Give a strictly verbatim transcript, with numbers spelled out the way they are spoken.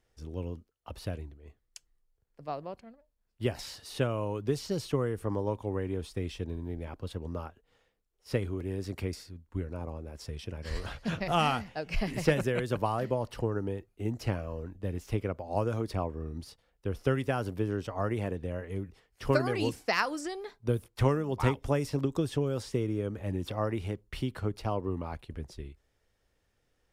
It's a little upsetting to me. The volleyball tournament? Yes. So this is a story from a local radio station in Indianapolis. I will not say who it is in case we are not on that station. I don't know. Uh, okay. It says there is a volleyball tournament in town that has taken up all the hotel rooms. There are thirty thousand visitors already headed there. It, thirty thousand? The tournament will wow. take place in Lucas Oil Stadium, and it's already hit peak hotel room occupancy.